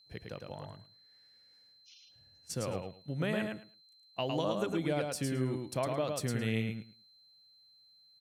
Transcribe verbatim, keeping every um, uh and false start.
picked up on. So, well, man, I love that we got to talk about tuning.